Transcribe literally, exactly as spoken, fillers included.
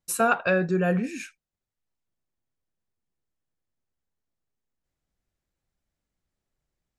ça euh, de la luge.